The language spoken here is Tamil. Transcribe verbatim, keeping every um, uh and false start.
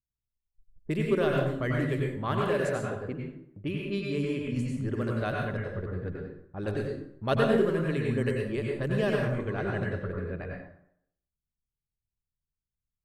திரிபுராவின் பள்ளிகள் மாநில அரசாங்கத்தின் டி டி ஏ ஏ டி சி நிறுவனத்தால் நடத்தப்படுகின்றது அல்லது மத நிறுவனங்களை உள்ளடக்கிய தனியார் அமைப்புகளால் நடத்தப்படுகின்றன.